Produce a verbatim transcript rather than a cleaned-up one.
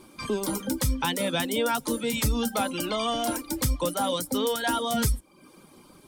I never knew I could be used by the Lord, cause I was told I was